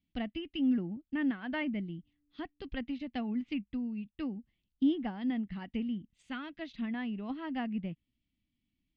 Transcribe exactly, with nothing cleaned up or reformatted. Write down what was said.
ಪ್ರತಿ ತಿಂಗ್ಳು ನನ್ ಆದಾಯದಲ್ಲಿ ಹತ್ತು ಪ್ರತಿಶತ ಉಳ್ಸಿಟ್ಟು ಇಟ್ಟು ಈಗ ನನ್ ಖಾತೆಲಿ ಸಾಕಷ್ಟ್ ಹಣ ಇರೋ ಹಾಗಾಗಿದೆ.